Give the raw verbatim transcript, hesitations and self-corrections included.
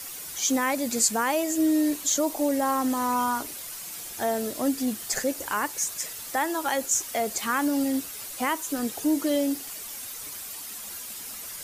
Schneide des Weisen, Schokolama ähm, und die Trickaxt. Dann noch als äh, Tarnungen Herzen und Kugeln.